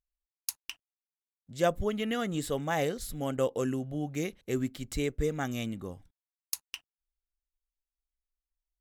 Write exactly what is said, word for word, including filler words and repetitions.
Japuonj ne onyiso Miles mondo oluw buge e wi kitepe mang'enygo.